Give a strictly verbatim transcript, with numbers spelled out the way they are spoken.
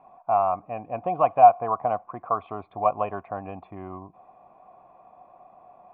Um, and, and things like that, they were kind of precursors to what later turned into